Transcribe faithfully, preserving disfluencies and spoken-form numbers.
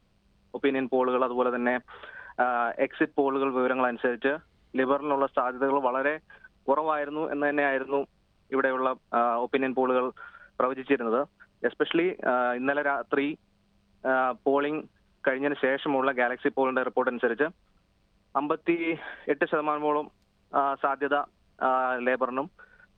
Opinion പോളുകൾ അതുപോലെ തന്നെ എക്സിറ്റ് പോളുകൾ വിവരങ്ങൾ അനുസരിച്ച് ലിബറലിനുള്ള സാധ്യതകൾ വളരെ കുറവായിരുന്നു എന്ന് തന്നെയായിരുന്നു ഇവിടെയുള്ള ഒപ്പീനിയൻ പോളുകൾ പ്രവചിച്ചിരുന്നത്. എസ്പെഷ്യലി ഇന്നലെ രാത്രി പോളിംഗ് കഴിഞ്ഞതിന് ശേഷമുള്ള ഗാലക്സി പോളിന്റെ റിപ്പോർട്ട് അനുസരിച്ച് അമ്പത്തി എട്ട് ശതമാനമോളം സാധ്യത ലേബറിനും